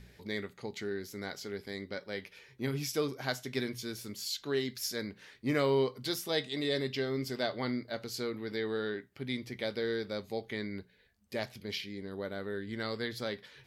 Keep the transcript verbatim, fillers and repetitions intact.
native cultures and that sort of thing, but like, you know, he still has to get into some scrapes, and, you know, just like Indiana Jones or that one episode where they were putting together the Vulcan death machine or whatever, you know, there's like